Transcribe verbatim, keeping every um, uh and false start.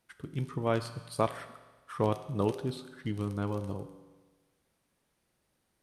To improvise at such short notice she will never know.